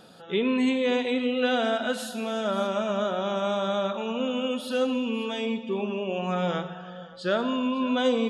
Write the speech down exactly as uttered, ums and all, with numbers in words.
إن هي إلا أسماء سميتموها سميتموها